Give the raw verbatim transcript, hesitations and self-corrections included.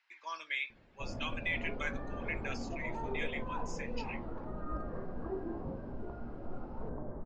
The economy was dominated by the coal industry for nearly one century.